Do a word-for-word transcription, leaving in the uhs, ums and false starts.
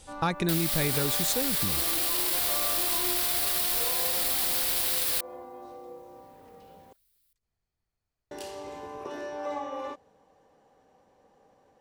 I can only pay those who serve me.